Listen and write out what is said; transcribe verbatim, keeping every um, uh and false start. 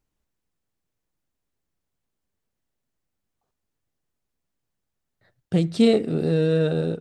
Peki